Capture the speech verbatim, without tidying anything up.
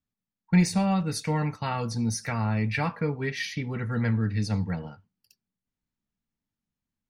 When he saw the storm clouds in the sky, Jacques wished he would have remembered his umbrella.